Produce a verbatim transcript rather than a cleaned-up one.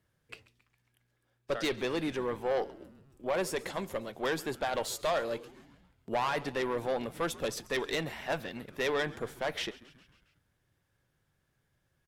But the ability to revolt, what does it come from? Like, where's this battle start? Like, why did they revolt in the first place? If they were in heaven, if they were in perfection,